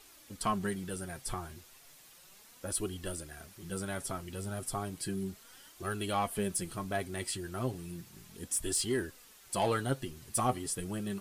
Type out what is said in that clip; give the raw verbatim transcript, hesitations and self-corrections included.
what Tom Brady doesn't have time. That's what he doesn't have. He doesn't have time. He doesn't have time to learn the offense and come back next year. No, it's this year. It's all or nothing. It's obvious. They went in